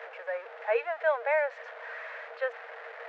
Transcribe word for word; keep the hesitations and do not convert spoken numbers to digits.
because I, I even feel embarrassed just